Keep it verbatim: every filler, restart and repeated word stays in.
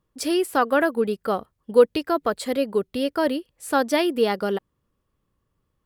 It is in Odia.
ଝେଇ ଶଗଡ଼ଗୁଡ଼ିକ ଗୋଟିକ ପଛରେ ଗୋଟିଏ କରି ସଜାଇ ଦିଆଗଲା ।